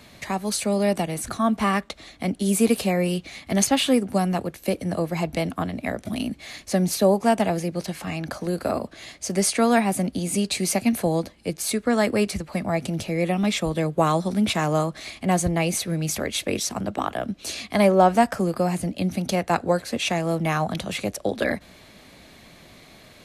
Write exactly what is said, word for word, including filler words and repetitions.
travel stroller that is compact and easy to carry, and especially one that would fit in the overhead bin on an airplane. So I'm so glad that I was able to find Colugo. So this stroller has an easy two second fold. It's super lightweight to the point where I can carry it on my shoulder while holding shallow, and has a nice roomy storage space on the bottom. And I love that Colugo has an infant kit that works with Shiloh now until she gets older.